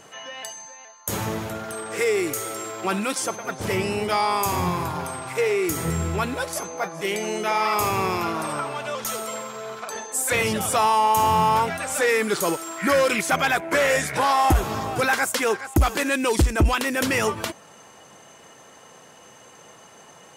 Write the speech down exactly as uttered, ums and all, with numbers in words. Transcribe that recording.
Hey, ngwana sa patinga. Hey, ngwana sa patinga. Same song, same the color. Know them shot like baseball. Pull like a skill, pop in the notion, I'm one in a mill.